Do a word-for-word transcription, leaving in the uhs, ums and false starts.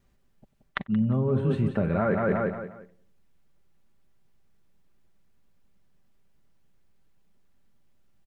No, eso sí está grave, grave.